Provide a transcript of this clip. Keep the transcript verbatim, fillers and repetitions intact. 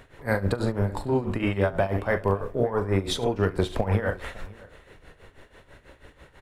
and it doesn't even include the uh, bagpiper or the soldier at this point here.